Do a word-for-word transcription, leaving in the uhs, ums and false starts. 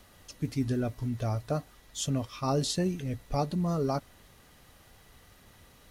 Ospiti della puntata sono Halsey e Padma Lakshmi.